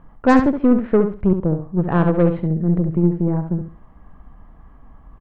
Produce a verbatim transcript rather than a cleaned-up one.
Gratitude fills people with adoration and enthusiasm.